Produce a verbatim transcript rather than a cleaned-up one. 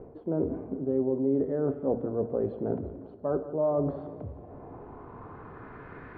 They will need air filter replacement. Spark plugs,